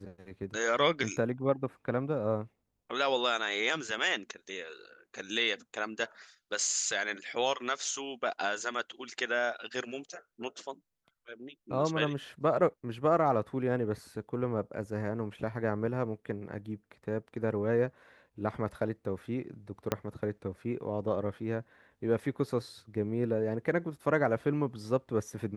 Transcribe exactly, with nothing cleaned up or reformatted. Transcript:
زي كده. يا راجل. انت ليك برضه في الكلام ده؟ اه. لا والله، انا ايام زمان كان ليا كان ليا في الكلام ده. بس يعني الحوار نفسه بقى زي ما تقول كده غير ممتع نطفا. فاهمني اه، ما بالنسبه انا لي. مش بقرا مش بقرا على طول يعني، بس كل ما ابقى زهقان ومش لاقي حاجه اعملها ممكن اجيب كتاب كده، روايه لاحمد خالد توفيق، الدكتور احمد خالد توفيق، واقعد اقرا فيها. بيبقى فيه قصص جميله يعني، كانك بتتفرج على فيلم بالظبط بس في